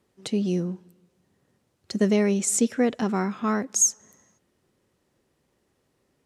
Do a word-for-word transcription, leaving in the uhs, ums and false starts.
to you, to the very secret of our hearts,